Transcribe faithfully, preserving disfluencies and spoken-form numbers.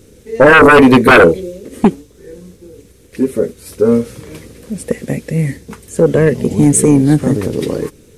All ready to go. Different stuff. What's that back there? So dark you can't see nothing.